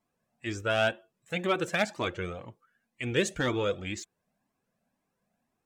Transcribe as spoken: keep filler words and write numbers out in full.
is that, think about the tax collector, though. In this parable, at least,